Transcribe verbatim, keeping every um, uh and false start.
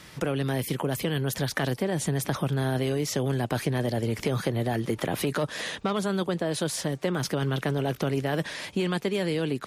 Problema de circulación en nuestras carreteras en esta jornada de hoy, según la página de la Dirección General de Tráfico. Vamos dando cuenta de esos temas que van marcando la actualidad y en materia de eólico.